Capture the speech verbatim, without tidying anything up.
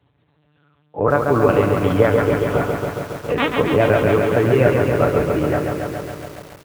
Orakuluaren bilaga, eskoiarra behortzailea bat dira.